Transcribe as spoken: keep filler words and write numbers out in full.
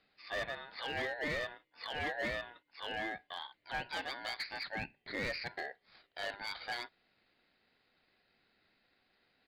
seven zero zero zero. Continue next this week, possible, everything.